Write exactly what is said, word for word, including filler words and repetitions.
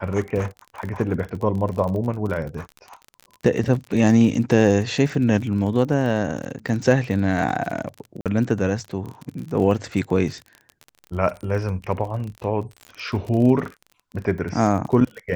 محركة، الحاجات اللي بيحتاجوها المرضى عمومًا والعيادات. ط طب يعني أنت شايف إن الموضوع ده كان سهل يعني والّا أنت درسته دوّرت فيه كويس؟ لأ، لازم طبعًا تقعد شهور بتدرس آه. كل جانب.